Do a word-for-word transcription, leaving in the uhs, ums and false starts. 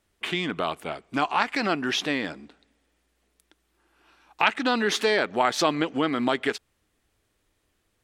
keen about that. Now, I can understand. I can understand why some women might get